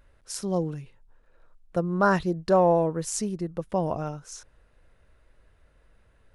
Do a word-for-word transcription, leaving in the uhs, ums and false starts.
Slowly, the mighty door receded before us.